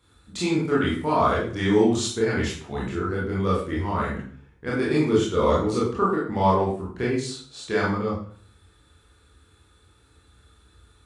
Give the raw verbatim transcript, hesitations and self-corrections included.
eighteen thirty-five, the old Spanish pointer had been left behind, and the English dog was a perfect model for pace, stamina,